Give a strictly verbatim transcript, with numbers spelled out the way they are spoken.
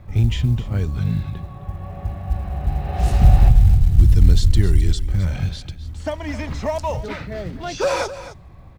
ancient island with a mysterious past. Somebody's in trouble! Okay.